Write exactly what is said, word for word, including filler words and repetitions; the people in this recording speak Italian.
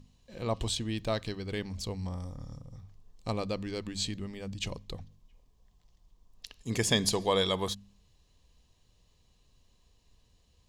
la possibilità che vedremo, insomma, alla W W D C duemiladiciotto. In che senso? Qual è la possibilità?